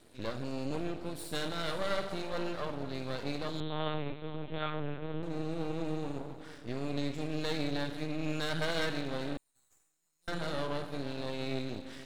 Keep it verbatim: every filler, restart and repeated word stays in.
له ملك السماوات والأرض وإلى الله يرجع الأمور يولج الليل في النهار ويولج النهار في الليل